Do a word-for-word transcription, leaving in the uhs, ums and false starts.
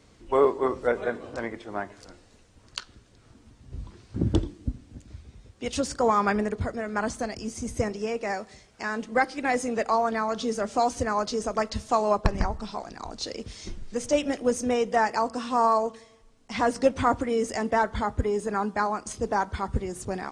Well, well, let, let me get you a microphone. Beatrice Galam, I'm in the Department of Medicine at U C San Diego, and recognizing that all analogies are false analogies, I'd like to follow up on the alcohol analogy. The statement was made that alcohol has good properties and bad properties, and on balance, the bad properties win out.